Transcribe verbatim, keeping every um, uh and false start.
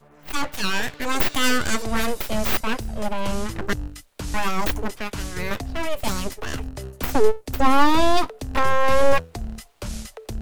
Okay, let's go as one to step eating browse the parking lot. How are you feeling today? Today, um...